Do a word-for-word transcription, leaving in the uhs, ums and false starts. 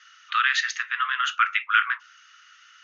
Este fenómeno es particularmente